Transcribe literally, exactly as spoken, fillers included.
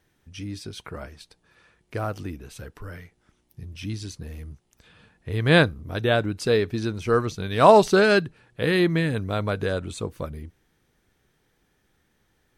Jesus Christ. God lead us, I pray. In Jesus' name, amen. My dad would say if he's in the service, and he all said, amen. My, my dad was so funny.